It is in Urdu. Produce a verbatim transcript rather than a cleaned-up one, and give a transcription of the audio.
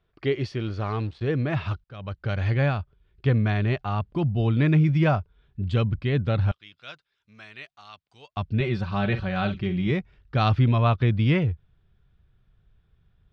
کہ اس الزام سے میں ہکا بکا رہ گیا کہ میں نے آپ کو بولنے نہیں دیا، جبکہ در حقیقت میں نے آپ کو اپنے اظہار خیال کے لیے کافی مواقع دیے۔